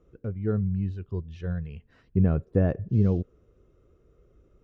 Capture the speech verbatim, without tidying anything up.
of your musical journey, you know, that, you know,